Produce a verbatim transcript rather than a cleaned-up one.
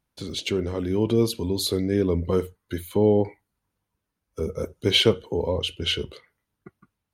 Students during Holy Orders will also kneel on both before a, a bishop or archbishop.